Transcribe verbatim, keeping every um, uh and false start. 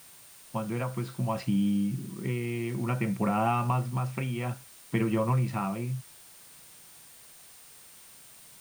cuando era pues como así eh, una temporada más, más fría, pero ya uno ni sabe.